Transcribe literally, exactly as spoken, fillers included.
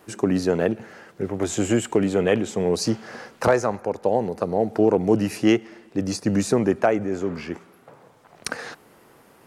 collisionnels. Les processus collisionnels sont aussi très importants, notamment pour modifier les distributions des tailles des objets.